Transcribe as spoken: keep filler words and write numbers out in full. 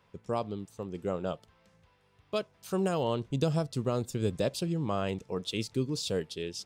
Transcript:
the problem from the ground up. But from now on, you don't have to run through the depths of your mind or chase Google searches